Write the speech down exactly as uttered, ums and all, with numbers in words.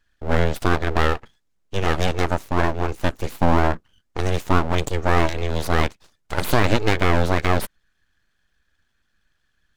where he's talking about, you know, he never fought at one fifty-four, and then he fought Winky Wright, and he was like, I started hitting that guy, I was like, I was